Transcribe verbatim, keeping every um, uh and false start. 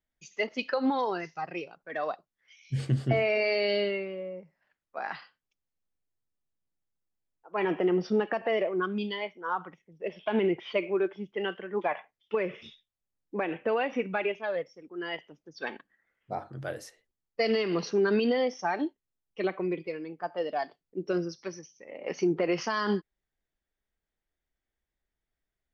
Viste así como de para arriba, pero bueno. Eh, buah. Bueno, tenemos una catedral, una mina de... No, pero es que eso también es- seguro existe en otro lugar. Pues, bueno, te voy a decir varias a ver si alguna de estas te suena. Va, me parece. Tenemos una mina de sal que la convirtieron en catedral. Entonces, pues es, es interesante.